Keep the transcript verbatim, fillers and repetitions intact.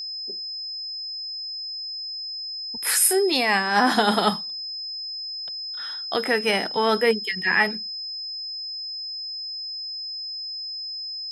不是鸟。OK OK，我跟你讲答案。